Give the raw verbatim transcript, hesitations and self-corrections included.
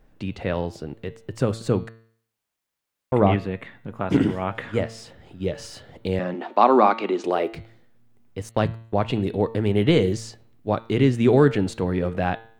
details, and it's it's so so good. Music, the classic rock. Yes, yes. And Bottle Rocket is like, it's like watching the, or I mean, it is what it is the origin story of that